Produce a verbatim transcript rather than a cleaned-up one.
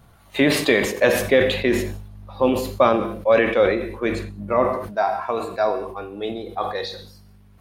Few states escaped his homespun oratory, which brought the House down on many occasions.